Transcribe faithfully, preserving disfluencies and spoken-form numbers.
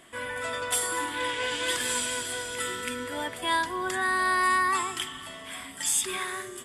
云朵飘来，像